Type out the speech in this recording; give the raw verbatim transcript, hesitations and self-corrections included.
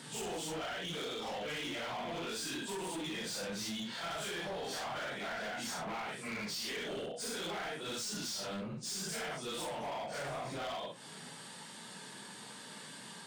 做出来一个口碑也好，或者是做出一点成绩，那最后想要带给大家一场 live， 嗯，结果这个 live 的制程是这样子的状况，再放到